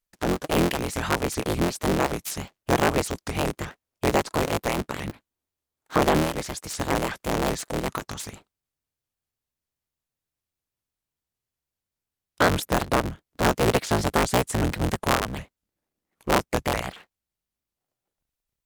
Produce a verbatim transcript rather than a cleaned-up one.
mutta enkeli se havisi ihmisten lävitse ja ravisutti heitä ja jatkoi eteenpäin. Hädänmielisesti se räjähti ja laiskui ja katosi. Amsterdam, tuhatyhdeksänsataaseitsemänkymmentäkolme. Lotte Teer.